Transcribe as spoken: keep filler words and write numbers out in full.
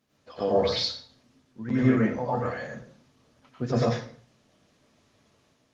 the horse rearing overhead with a